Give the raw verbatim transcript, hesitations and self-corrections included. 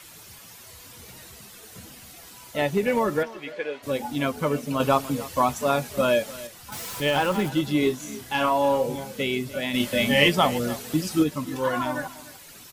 Yeah, if he'd been more aggressive, he could have, like, you know, covered some adoptions of Frost Slash, but yeah. I don't think G G is at all phased by anything. Yeah, he's not worried. He's just really comfortable right now.